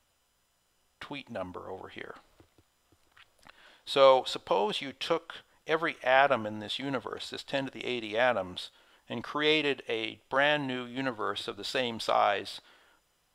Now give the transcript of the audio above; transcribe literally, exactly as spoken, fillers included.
tweet number over here. So suppose you took every atom in this universe, this ten to the eighty atoms, and created a brand new universe of the same size